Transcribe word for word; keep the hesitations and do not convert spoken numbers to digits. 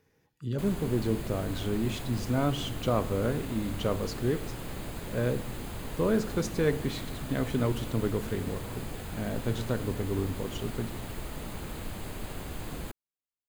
Ja bym powiedział tak, że jeśli znasz Javę i JavaScript, e, to jest kwestia, jakbyś miał się nauczyć nowego frameworku. E, także tak do tego bym podszedł.